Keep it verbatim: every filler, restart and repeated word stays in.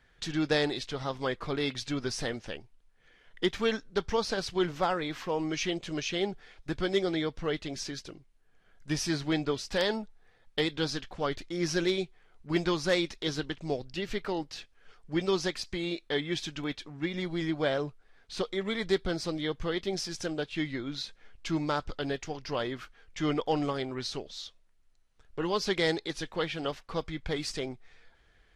to do then is to have my colleagues do the same thing. It will, the process will vary from machine to machine depending on the operating system. This is Windows ten. It does it quite easily. Windows eight is a bit more difficult. Windows X P uh, used to do it really, really well. So it really depends on the operating system that you use to map a network drive to an online resource. But once again, it's a question of copy-pasting.